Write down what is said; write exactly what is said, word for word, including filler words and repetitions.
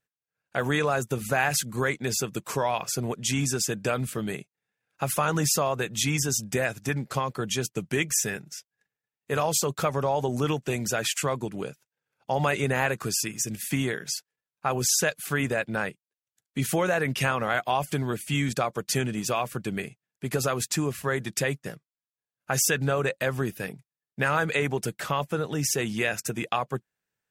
I realized the vast greatness of the cross and what Jesus had done for me. I finally saw that Jesus' death didn't conquer just the big sins. It also covered all the little things I struggled with, all my inadequacies and fears. I was set free that night. Before that encounter, I often refused opportunities offered to me because I was too afraid to take them. I said no to everything. Now I'm able to confidently say yes to the opportunity.